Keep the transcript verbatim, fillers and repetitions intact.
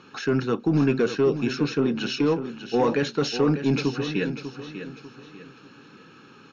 accions de comunicació i socialització o aquestes són insuficients.